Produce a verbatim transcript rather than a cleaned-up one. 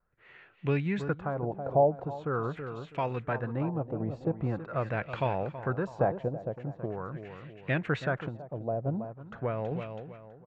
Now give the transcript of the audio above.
We'll use the title Called to Serve, followed by the name of the recipient of that call for this section, section four, and for sections eleven, twelve,